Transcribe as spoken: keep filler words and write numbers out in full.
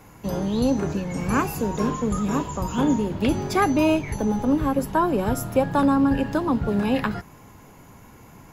Ini Budina sudah punya pohon bibit cabai. Teman-teman harus tahu ya, setiap tanaman itu mempunyai akar